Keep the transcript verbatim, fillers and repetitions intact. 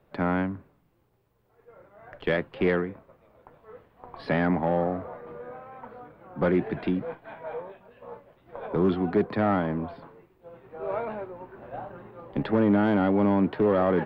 Time, Jack Carey, Sam Hall, Buddy Petit. Those were good times. In twenty-nine, I went on tour out at